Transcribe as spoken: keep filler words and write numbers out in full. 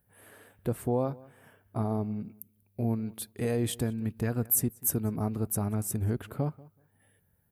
davor. Ähm, und er ist dann mit dieser Zeit zu einem anderen Zahnarzt in Höchst gekommen.